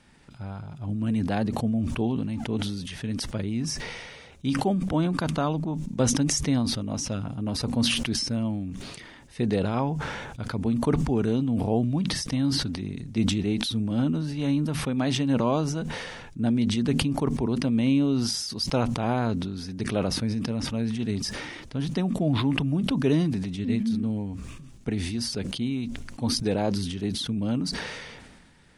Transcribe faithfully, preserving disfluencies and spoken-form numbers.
a, a humanidade como um todo, né, em todos os diferentes países, e compõe um catálogo bastante extenso. A nossa, a nossa Constituição Federal acabou incorporando um rol muito extenso de, de direitos humanos e ainda foi mais generosa na medida que incorporou também os, os tratados e declarações internacionais de direitos. Então, a gente tem um conjunto muito grande de direitos no, previstos aqui, considerados direitos humanos,